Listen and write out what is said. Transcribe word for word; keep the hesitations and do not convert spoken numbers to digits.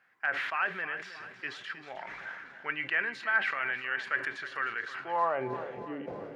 At five minutes is too long. When you get in Smash Run and you're expected to sort of explore and you